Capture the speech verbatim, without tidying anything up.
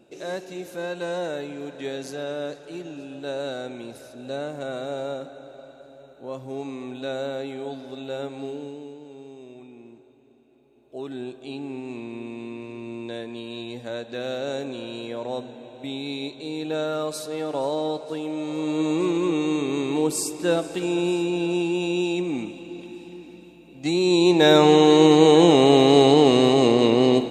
فلا يجزى إلا مثلها وهم لا يظلمون قل إنني هداني ربي إلى صراط مستقيم دينا